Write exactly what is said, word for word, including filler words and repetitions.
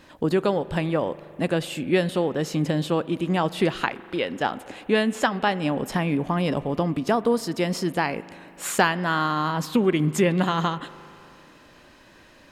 我就跟我朋友那个许愿说，我的行程说一定要去海边这样子，因为上半年我参与荒野的活动比较多时间是在山啊、树林间啊。